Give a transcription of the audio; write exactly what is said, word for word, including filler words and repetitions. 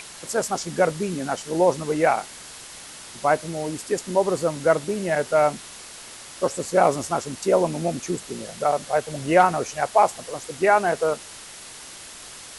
процесс нашей гордыни, нашего ложного «я». Поэтому естественным образом гордыня – это то, что связано с нашим телом, умом, чувствами. Да? Поэтому гьяна очень опасна, потому что гьяна – это